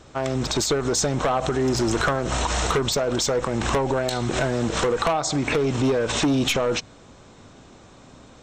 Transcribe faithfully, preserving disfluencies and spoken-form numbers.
to serve the same properties as the current curbside recycling program, and for the cost to be paid via a fee charged